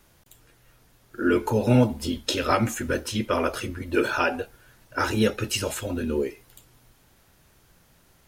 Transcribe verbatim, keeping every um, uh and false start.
Le Coran dit qu'Iram fut bâti par la tribu de ʿAd, arrière-petits-enfants de Noé.